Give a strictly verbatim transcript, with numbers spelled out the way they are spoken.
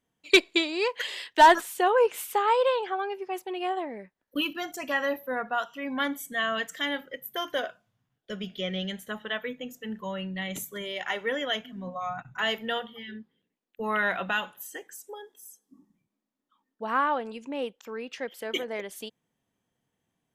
That's so exciting. How long have you guys been together? We've been together for about three months now. It's kind of, it's still the the beginning and stuff, but everything's been going nicely. I really like him a lot. I've known him for about six months. Wow, and you've made three trips over there to see